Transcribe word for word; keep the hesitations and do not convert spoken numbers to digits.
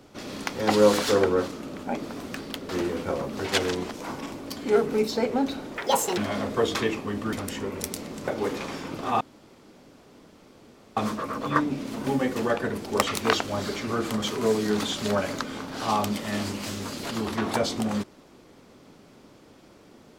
And we'll start with right. the appellant presenting. Your brief statement? Yes, sir. Uh, a presentation will be brief, I'm sure. That would. Uh, um, you will make a record, of course, of this one, but you heard from us earlier this morning, um, and, and you'll hear testimony